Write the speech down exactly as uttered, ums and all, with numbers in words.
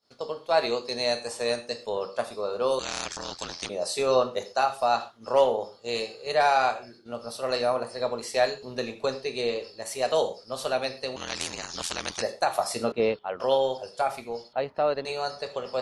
Estos portuarios tienen antecedentes por tráfico de drogas, robo con intimidación, estafas, robos. Eh, era lo que nosotros le llamamos la jerga policial, un delincuente que le hacía todo, no solamente una línea, no solamente la estafa, sino que al robo, al tráfico. Ha estado detenido antes por el